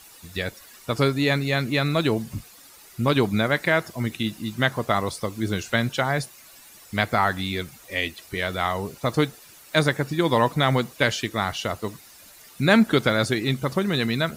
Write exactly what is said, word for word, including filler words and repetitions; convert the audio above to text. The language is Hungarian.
egyet. Tehát, hogy ilyen, ilyen, ilyen nagyobb, nagyobb neveket, amik így, így meghatároztak bizonyos franchise-t, Metal Gear egy például. Tehát, hogy ezeket így odaraknám, hogy tessék, lássátok. Nem kötelező, én, tehát hogy mondjam, én nem,